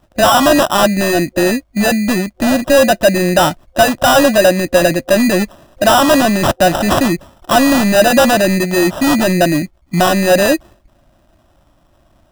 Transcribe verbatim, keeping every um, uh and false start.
ರಾಮನ ಆಜ್ಞೆಯಂತೆ ಎದ್ದು ತೀರ್ಥೋದಕದಿಂದ ಕೈಕಾಲುಗಳನ್ನು ತೆಗೆದುಕೊಂಡು ರಾಮನನ್ನು ಸ್ಪರ್ಶಿಸಿ ಅಲ್ಲಿ ನೆರೆದವರೊಂದಿಗೆ ಹೀಗೆಂದನು, ಮಾನ್ಯರೇ,